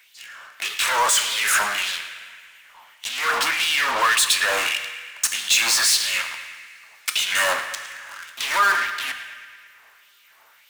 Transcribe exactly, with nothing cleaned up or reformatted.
It carols with you for me. And Lord, give me your words today. In Jesus' name, amen. The word